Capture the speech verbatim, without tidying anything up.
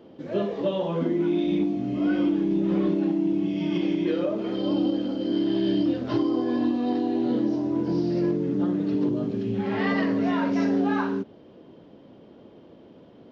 The glory of your presence. How many people love the